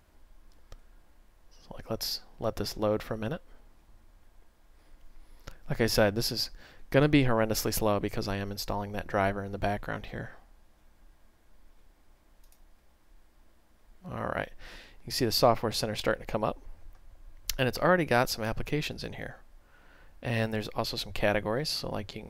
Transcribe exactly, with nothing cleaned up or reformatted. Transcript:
So like let's let this load for a minute. Like I said, this is going to be horrendously slow because I am installing that driver in the background here. Alright, you can see the Software Center starting to come up. And it's already got some applications in here. And there's also some categories, so like you can